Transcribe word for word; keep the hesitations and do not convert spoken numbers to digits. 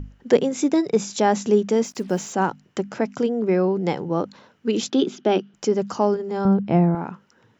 The incident is just latest to Basque, the crackling rail network, which dates back to the colonial era.